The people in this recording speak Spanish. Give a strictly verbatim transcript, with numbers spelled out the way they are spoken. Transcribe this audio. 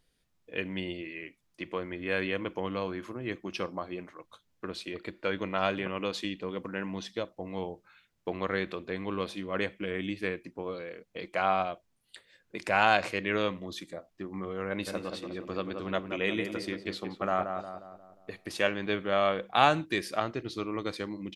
En mi, tipo, en mi día a día me pongo los audífonos y escucho más bien rock. Pero si es que estoy con alguien o algo así y tengo que poner música, pongo, pongo reggaetón. Tengo los, así varias playlists de tipo de, de cada, de cada género de música. Tipo, me voy organizando así. Después también tengo una playlist así que son para, especialmente para, antes, antes nosotros lo que hacíamos mucho